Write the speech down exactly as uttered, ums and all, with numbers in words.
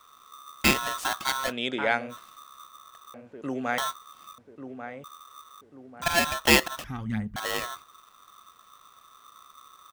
วันนี้หรือยังรู้ไหมรู้ไหมรู้ไหมข่าวใหญ่